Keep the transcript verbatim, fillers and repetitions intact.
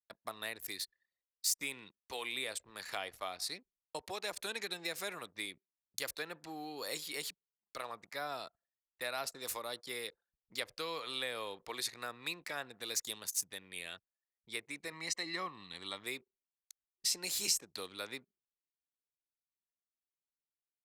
επαναέρθεις στην πολύ, ας πούμε, high φάση. Οπότε αυτό είναι και το ενδιαφέρον, ότι και αυτό είναι που έχει, έχει πραγματικά τεράστια διαφορά, και γι' αυτό λέω πολύ συχνά μην κάνετε λες και είμαστε στην ταινία, γιατί οι ταινίες τελειώνουν, δηλαδή συνεχίστε το, δηλαδή